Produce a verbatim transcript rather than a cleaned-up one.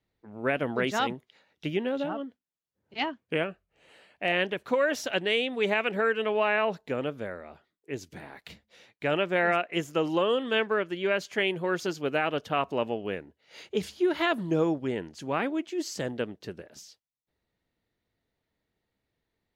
Redham Good Racing. Job. Do you know Good that job. one? Yeah. Yeah. And, of course, a name we haven't heard in a while, Gunnevera is back. Gunnevera is the lone member of the U S trained horses without a top-level win. If you have no wins, why would you send them to this?